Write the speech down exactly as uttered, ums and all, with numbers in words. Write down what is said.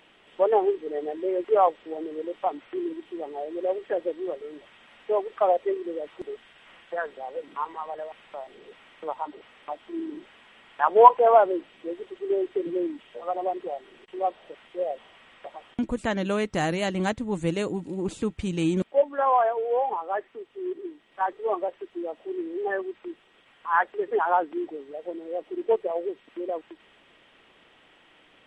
bona ngendlela naleyo kuyakubonekela ephambili ukuthi bangayekela ukushada kuba lenza so kuqakathekile kakhulu yazabe mama abalabafana bahamba phakathi nabonke ababe ukuthi kule sele abantwana kubakhosela umkhuhlane lo we-diarrhea lingathi buvele uhluphile yini obulawayo ongakahluphi kathi ongakahluphi kakhulu ngenxa yokuthi hathi besingakazi ingozi yakhona kakhulu kodwa ukuvikela ukuthi